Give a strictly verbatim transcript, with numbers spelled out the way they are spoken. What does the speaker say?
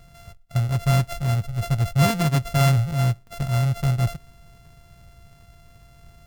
Andererseits, äh, das hat das Neugierig sein, äh, zu ahnen, dass